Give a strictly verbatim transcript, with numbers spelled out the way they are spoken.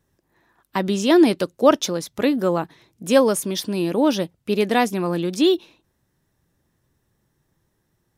Обезьяна эта корчилась, прыгала, делала смешные рожи, передразнивала людей